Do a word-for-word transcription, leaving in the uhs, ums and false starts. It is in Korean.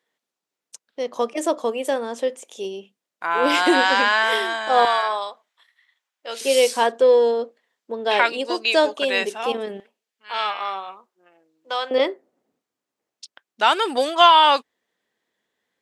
네 거기서 거기잖아 솔직히. 아. 어. 여기를 가도 뭔가 한국이고 이국적인 그래서? 느낌은 어어. 음. 너는? 나는 뭔가